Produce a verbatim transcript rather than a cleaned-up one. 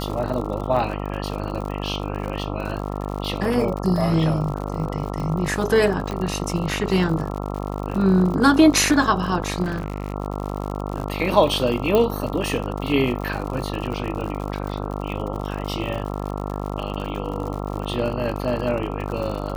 喜欢它的文化，有人喜欢它的美食，有人喜欢小时候方向。对对对，你说对了，这个事情是这样的。嗯，那边吃的好不好吃呢？挺好吃的，你有很多选择。毕竟坎昆其实就是一个旅游城市，你有海鲜，呃，有我记得在在那儿有一个